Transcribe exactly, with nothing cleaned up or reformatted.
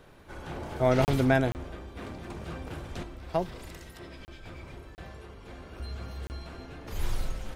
Oh, I don't have the mana. Help.